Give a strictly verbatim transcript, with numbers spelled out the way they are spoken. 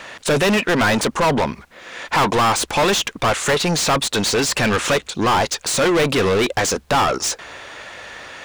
So then it remains a problem. How glass polished by fretting substances can reflect light so regularly as it does.